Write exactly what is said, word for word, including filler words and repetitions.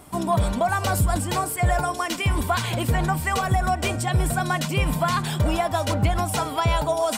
Mbola maswanzi no selelo mwandimva ife no fe walelo dincha misa madiva uyaga kudeno savaya go